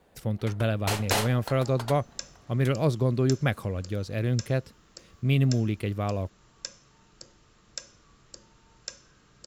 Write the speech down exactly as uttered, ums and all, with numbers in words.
fontos belevágni egy olyan feladatba, amiről azt gondoljuk meghaladja az erőnket, min múlik egy vállalkozás.